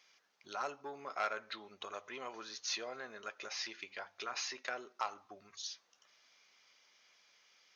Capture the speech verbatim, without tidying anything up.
L'album ha raggiunto la prima posizione nella classifica Classical Albums.